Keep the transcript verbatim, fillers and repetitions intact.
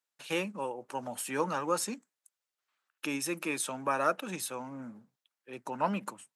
G o promoción, algo así, que dicen que son baratos y son económicos.